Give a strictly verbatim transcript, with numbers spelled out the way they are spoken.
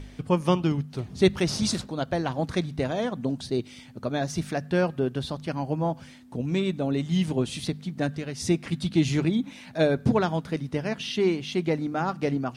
Épreuve vingt-deux août. C'est précis, c'est ce qu'on appelle la rentrée littéraire, donc c'est quand même assez flatteur de, de sortir un roman qu'on met dans les livres susceptibles d'intéresser critiques et jury euh, pour la rentrée littéraire chez, chez Gallimard, Gallimard